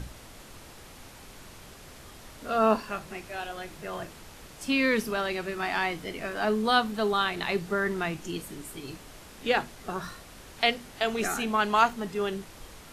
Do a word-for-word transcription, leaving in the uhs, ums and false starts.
Oh, oh my god, I like feel like tears welling up in my eyes. I love the line, I burn my decency. Yeah. Ugh. And and we god. see Mon Mothma doing